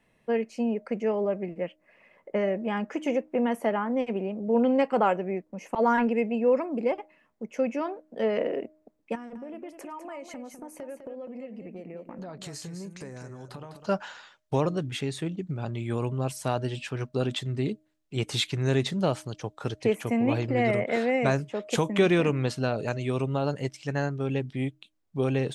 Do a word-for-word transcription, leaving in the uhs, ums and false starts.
için yıkıcı olabilir. Ee, yani küçücük bir mesela ne bileyim burnun ne kadar da büyükmüş falan gibi bir yorum bile bu çocuğun e, yani böyle bir travma yaşamasına sebep olabilir gibi geliyor bana. Ya kesinlikle yani o tarafta bu arada bir şey söyleyeyim mi? Hani yorumlar sadece çocuklar için değil, yetişkinler için de aslında çok kritik, çok vahim bir Kesinlikle, durum. evet, Ben çok çok kesinlikle. görüyorum mesela yani yorumlardan etkilenen böyle büyük böyle